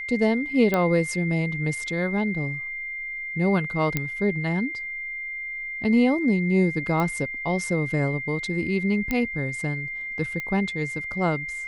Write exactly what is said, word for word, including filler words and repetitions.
To them he had always remained Mister Arundel. No one called him Ferdinand, and he only knew the gossip also available to the evening papers and the frequenters of clubs.